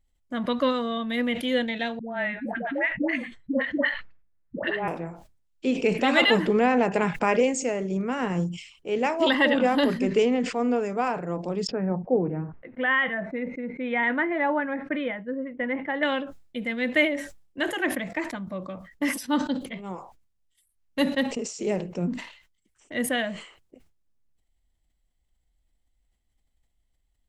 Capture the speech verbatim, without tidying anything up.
Tampoco me he metido en el agua de Santa Fe. Claro. Y que estás Primero, acostumbrada a la transparencia del Limay. El agua oscura claro, porque tiene el fondo de barro, por eso es oscura. claro, sí, sí, sí. Además el agua no es fría, entonces si tenés calor y te metes, no te refrescas tampoco. Es como que- No, es cierto. Esa,